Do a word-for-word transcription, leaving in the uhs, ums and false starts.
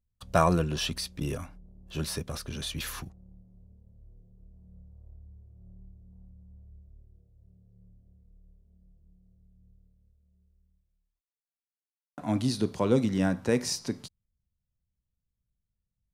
parle de Shakespeare. Je le sais parce que je suis fou. En guise de prologue, il y a un texte qui